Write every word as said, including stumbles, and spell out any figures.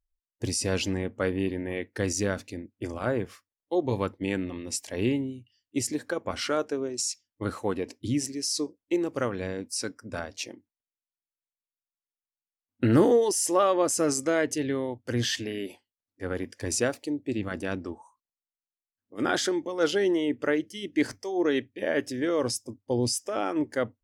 Присяжные поверенные Козявкин и Лаев, оба в отменном настроении и слегка пошатываясь, выходят из лесу и направляются к дачам. «Ну, слава Создателю, пришли», — говорит Козявкин, переводя дух. «В нашем положении пройти пехтурой пять верст полустанка